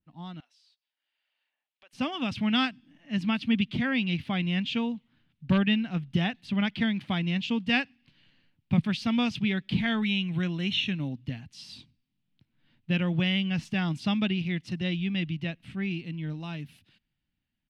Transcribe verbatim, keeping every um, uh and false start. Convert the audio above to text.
on us. But some of us, we're not as much maybe carrying a financial burden of debt. So we're not carrying financial debt. But for some of us, we are carrying relational debts that are weighing us down. Somebody here today, you may be debt-free in your life.